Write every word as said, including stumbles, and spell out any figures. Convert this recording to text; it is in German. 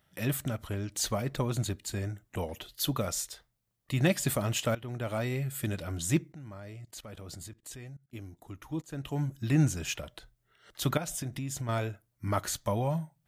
elften April zweitausendsiebzehn dort zu Gast. Die nächste Veranstaltung der Reihe findet am siebten Mai zweitausendsiebzehn im Kulturzentrum Linse statt. Zu Gast sind diesmal Max Bauer